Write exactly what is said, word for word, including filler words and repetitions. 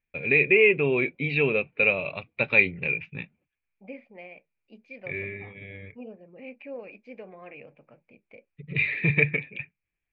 れれいど以上だったらあったかいになるんですね。ですね。いちどとかへにどでも、え、今日いちどもあるよとかって言って。